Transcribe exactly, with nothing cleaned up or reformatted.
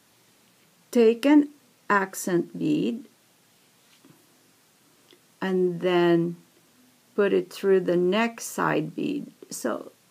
take an accent bead and then put it through the next side bead. So